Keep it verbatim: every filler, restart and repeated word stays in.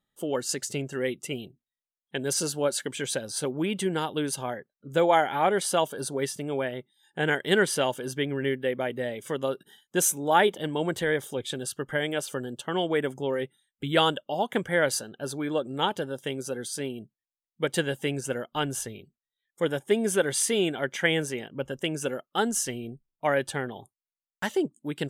four, sixteen through eighteen. And this is what Scripture says. So we do not lose heart, though our outer self is wasting away, and our inner self is being renewed day by day. For the this light and momentary affliction is preparing us for an eternal weight of glory beyond all comparison, as we look not to the things that are seen, but to the things that are unseen. For the things that are seen are transient, but the things that are unseen are eternal. I think we can